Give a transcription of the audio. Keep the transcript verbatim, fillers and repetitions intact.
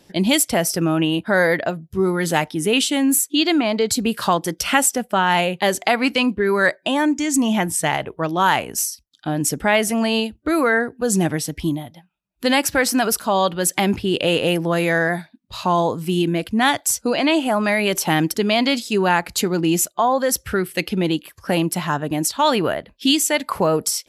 In his testimony, heard of Brewer's accusations, he demanded to be called to testify, as everything Brewer and Disney had said were lies. Unsurprisingly, Brewer was never subpoenaed. The next person that was called was M P A A lawyer Paul V. McNutt, who in a Hail Mary attempt demanded HUAC to release all this proof the committee claimed to have against Hollywood. He said, quote,